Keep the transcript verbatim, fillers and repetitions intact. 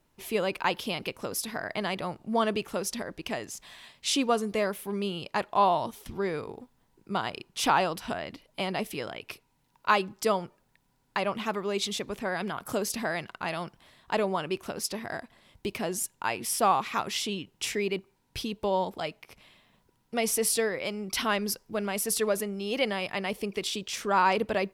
feel like I can't get close to her and I don't want to be close to her because she wasn't there for me at all through my childhood. And I feel like I don't I don't have a relationship with her. I'm not close to her, and I don't I don't want to be close to her because I saw how she treated people, like my sister, in times when my sister was in need, and I and I think that she tried, but I